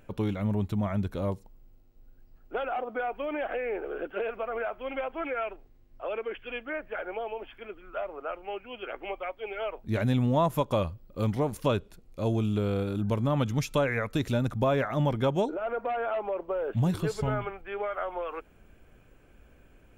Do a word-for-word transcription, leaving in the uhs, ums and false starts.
طويل العمر وانت ما عندك ارض؟ لا الارض بيعطوني الحين، البرنامج بيعطوني بيعطوني ارض، او انا بشتري بيت يعني ما ما مشكله الارض، الارض موجوده الحكومه تعطيني ارض. يعني الموافقه انرفضت او البرنامج مش طايع يعطيك لانك بايع امر قبل؟ لا انا بايع امر بس ما يخصهم من ديوان امر.